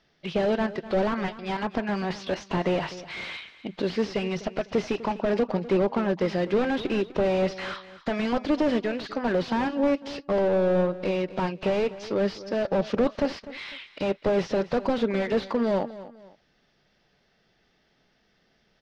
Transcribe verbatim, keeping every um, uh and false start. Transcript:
durante toda la mañana para nuestras tareas. Entonces, en esta parte sí concuerdo contigo con los desayunos y pues también otros desayunos como los sándwiches o eh, pancakes o, este, o frutas, eh, pues trato de consumirlos como